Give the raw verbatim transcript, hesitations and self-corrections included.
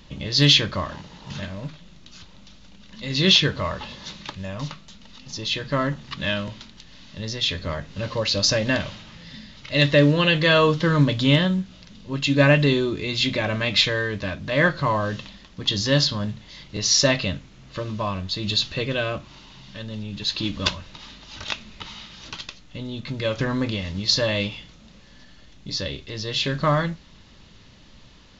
Is this your card? No. Is this your card? No. Is this your card? No. And is this your card? And of course they'll say no. And if they want to go through them again, what you got to do is you got to make sure that their card, which is this one, is second from the bottom. So you just pick it up and then you just keep going. And you can go through them again. You say, you say, is this your card?